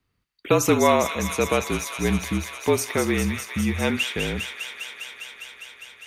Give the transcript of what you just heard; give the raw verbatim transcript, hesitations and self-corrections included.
Plausawa and Sabattis went to Boscawen, New Hampshire.